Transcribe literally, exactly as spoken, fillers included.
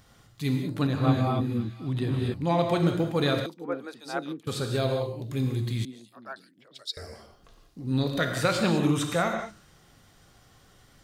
tým úplne hlavným úderom. No ale poďme po poriadku. Čo sa dialo uplynulý týždeň. No tak začnem od Ruska.